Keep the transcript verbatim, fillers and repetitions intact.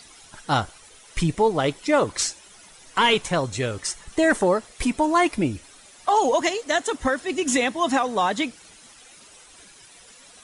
Uh, people like jokes. I tell jokes. Therefore, people like me. Oh, okay, that's a perfect example of how logic